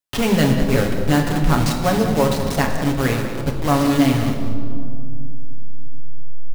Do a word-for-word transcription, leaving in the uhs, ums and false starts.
King then appeared, now to become splendid horse Saxon breed, with flowing mane.